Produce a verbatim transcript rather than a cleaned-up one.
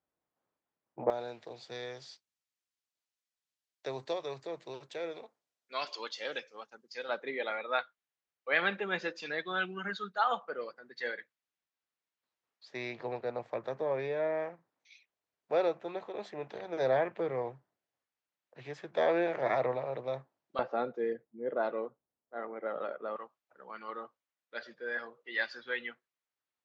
Vale, entonces, ¿te gustó? ¿Te gustó? Estuvo chévere, ¿no? No, estuvo chévere, estuvo bastante chévere la trivia, la verdad. Obviamente me decepcioné con algunos resultados, pero bastante chévere. Sí, como que nos falta todavía. Bueno, esto no es conocimiento general, pero es que sí estaba bien raro, la verdad. Bastante, muy raro. Claro, muy raro, la verdad, bro. Pero bueno, bro, así te dejo, que ya hace sueño.